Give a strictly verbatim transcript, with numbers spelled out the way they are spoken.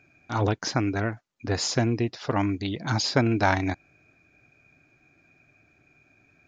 Alexander descended from the Asen dynasty.